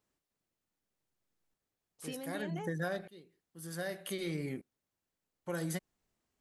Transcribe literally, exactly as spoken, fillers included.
¿Sí Pues me Karen, entiendes? usted sabe que, usted sabe que por ahí se